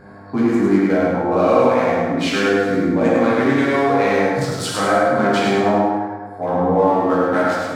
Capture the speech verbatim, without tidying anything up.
Please leave that below and be sure to like my video and subscribe to my channel for more WordPress